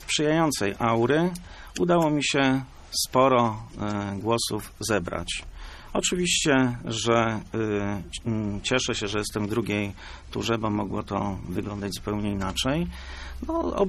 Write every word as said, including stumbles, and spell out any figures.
sprzyjającej aury udało mi się sporo głosów zebrać. Oczywiście, że y, cieszę się, że jestem w drugiej turze, bo mogło to wyglądać zupełnie inaczej. No,